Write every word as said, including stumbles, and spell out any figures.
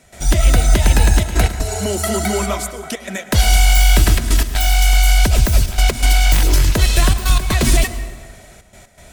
More food, more love, still getting it.